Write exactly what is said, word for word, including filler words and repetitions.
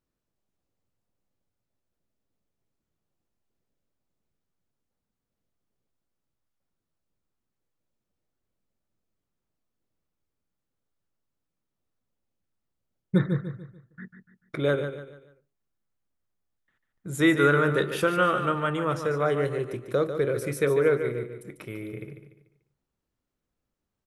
Claro. Sí, totalmente. Yo no, no me animo a hacer bailes de TikTok, pero sí seguro que, que